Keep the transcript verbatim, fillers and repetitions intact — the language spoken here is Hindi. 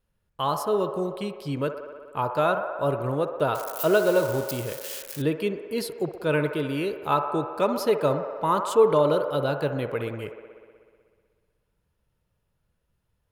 आसवकों की कीमत, आकार और गुणवत्ता अलग अलग होती है, लेकिन इस उपकरण के लिए आपको कम से कम पाँच सौ डॉलर अदा करने पड़ेंगे।